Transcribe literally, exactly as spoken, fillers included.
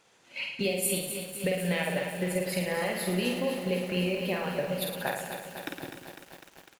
Y en sí, Bernarda, decepcionada de su hijo, le pide que abandone su casa.